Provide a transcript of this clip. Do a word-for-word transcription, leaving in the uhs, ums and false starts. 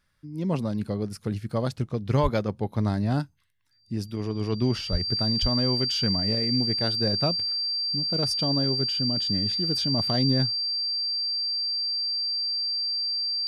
nie można nikogo dyskwalifikować, tylko droga do pokonania jest dużo, dużo dłuższa i pytanie, czy ona ją wytrzyma. Ja jej mówię każdy etap, no teraz czy ona ją wytrzyma, czy nie. Jeśli wytrzyma, fajnie.